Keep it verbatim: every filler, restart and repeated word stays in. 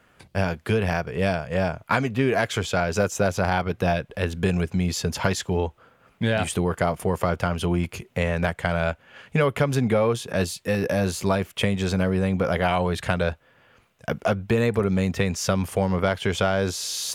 Yeah, good habit. Yeah, yeah. I mean, dude, exercise. That's that's a habit that has been with me since high school. Yeah. I used to work out four or five times a week, and that kind of, you know, it comes and goes as, as as life changes and everything. But like I always kind of, I've been able to maintain some form of exercise